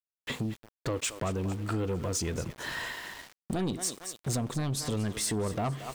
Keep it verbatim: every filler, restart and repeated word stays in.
touchpadem grubas jeden. No nic, zamknąłem stronę P C Worda,